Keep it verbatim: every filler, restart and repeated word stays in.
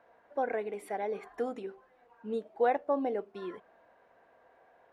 por regresar al estudio, mi cuerpo me lo pide.